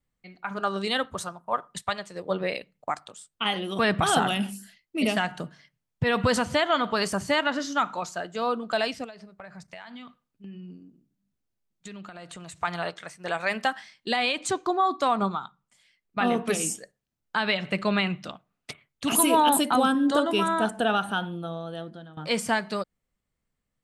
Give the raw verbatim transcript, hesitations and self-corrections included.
has donado dinero, pues a lo mejor España te devuelve cuartos. Algo. Puede pasar. Ah, bueno. Mira. Exacto. Pero puedes hacerlo o no puedes hacerlo, eso es una cosa. Yo nunca la hice, la hizo mi pareja este año. Yo nunca la he hecho en España, la declaración de la renta. La he hecho como autónoma. Vale, okay. Pues, a ver, te comento. ¿Tú ¿Hace, como ¿hace cuánto autónoma... que estás trabajando de autónoma? Exacto.